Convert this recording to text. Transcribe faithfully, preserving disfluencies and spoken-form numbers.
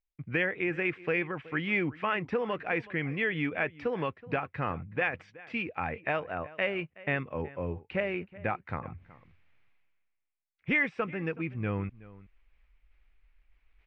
There is a flavor for you. Find Tillamook ice cream near you at tillamook dot com. That's T I L L A M O O K dot com. Here's something that we've known